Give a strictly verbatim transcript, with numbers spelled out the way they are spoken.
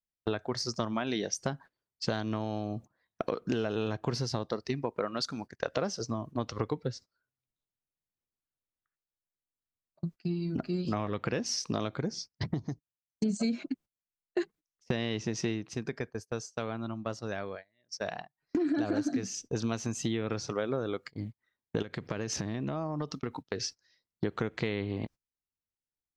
La cursas normal y ya está. O sea, no, la, la cursas a otro tiempo, pero no es como que te atrases, no, no te preocupes. Ok, ¿No, ok. no lo crees? ¿No lo crees? Sí, sí. Sí, sí, sí, siento que te estás ahogando en un vaso de agua, ¿eh? O sea, la verdad es que es, es más sencillo resolverlo de lo que, de lo que parece, ¿eh? No, no te preocupes. Yo creo que